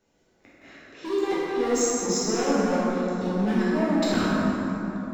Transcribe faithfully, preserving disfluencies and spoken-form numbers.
Peanut Bliss is well known in my hometown.